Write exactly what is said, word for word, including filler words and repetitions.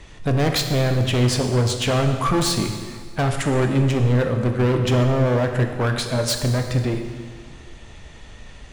The next man adjacent was John Crucy, afterward engineer of the great General Electric Works at Schenectady.